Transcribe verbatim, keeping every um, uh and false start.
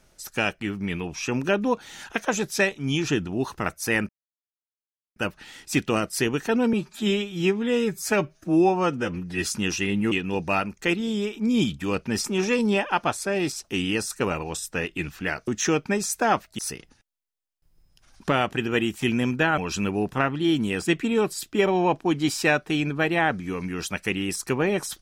как и в минувшем году, окажется ниже двух процентов. Ситуация в экономике является поводом для снижения, но Банк Кореи не идет на снижение, опасаясь резкого роста инфляции. Учетной ставки. По предварительным данным таможенного управления, за период с первого по десятое января объем южнокорейского экспорта